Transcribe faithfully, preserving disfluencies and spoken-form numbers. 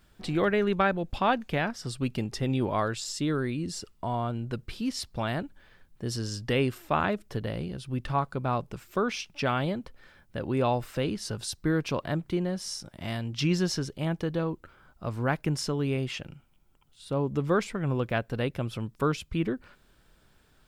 To Your Daily Bible Podcast as we continue our series on the peace plan. This is day five today as we talk about the first giant that we all face of spiritual emptiness and Jesus' antidote of reconciliation. So the verse we're going to look at today comes from First Peter